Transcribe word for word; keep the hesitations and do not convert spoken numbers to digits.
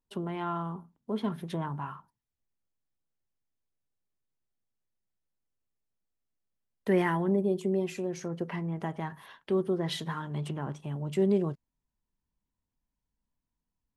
什么呀？我想是这样吧。对呀，我那天去面试的时候，就看见大家都坐在食堂里面去聊天，我觉得那种